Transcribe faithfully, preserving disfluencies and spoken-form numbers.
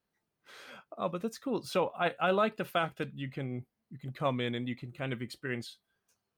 Oh, but that's cool. So I I like the fact that you can you can come in and you can kind of experience